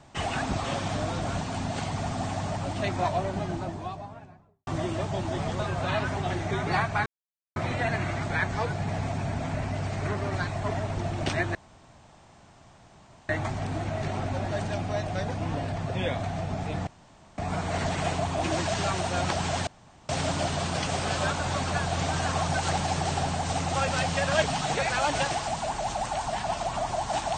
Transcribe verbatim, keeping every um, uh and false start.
Ơi,